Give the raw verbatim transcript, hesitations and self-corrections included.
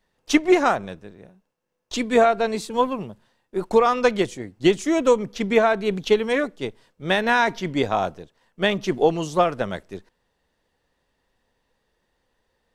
Kibiha nedir ya? Kibiha'dan isim olur mu? E, Kur'an'da geçiyor. Geçiyor da o kibiha diye bir kelime yok ki. Menakibihadır. Menkib omuzlar demektir.